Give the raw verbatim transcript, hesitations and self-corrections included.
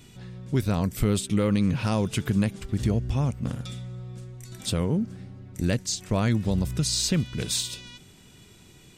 without first learning how to connect with your partner. So, let's try one of the simplest.